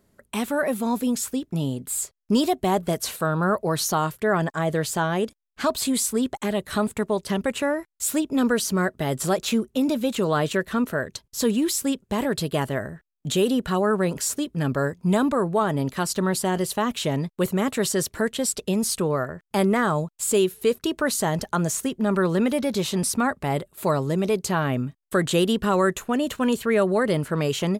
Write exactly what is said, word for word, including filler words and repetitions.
ever-evolving sleep needs. Need a bed that's firmer or softer on either side? Helps you sleep at a comfortable temperature? Sleep Number Smart Beds let you individualize your comfort, so you sleep better together. J D Power ranks Sleep Number number one in customer satisfaction with mattresses purchased in-store. And now, save fifty percent on the Sleep Number Limited Edition Smart Bed for a limited time. For J D Power twenty twenty-three award information,